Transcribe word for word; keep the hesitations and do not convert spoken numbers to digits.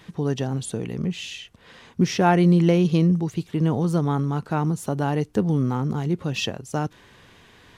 olacağını söylemiş. Müşari Leyh'in bu fikrini o zaman makamı sadarette bulunan Ali Paşa zat